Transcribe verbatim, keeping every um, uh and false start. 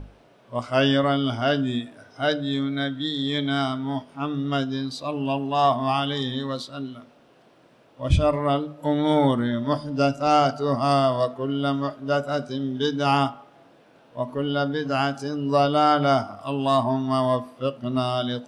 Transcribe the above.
وخير الهدي هدي نبينا محمد صلى الله عليه وسلم، وشر الأمور محدثاتها، وكل محدثة بدعة، وكل بدعة ضلالة. اللهم وفقنا